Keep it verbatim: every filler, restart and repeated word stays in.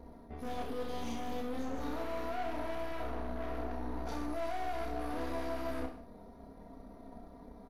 La ilaha illallah, Allah.